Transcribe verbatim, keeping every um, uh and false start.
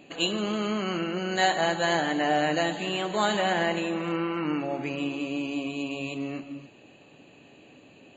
إن أبانا لفي ضلال مبين